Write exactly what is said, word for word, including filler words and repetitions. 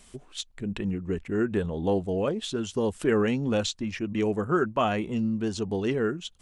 continued Richard in a low voice, as though fearing lest he should be overheard by invisible ears.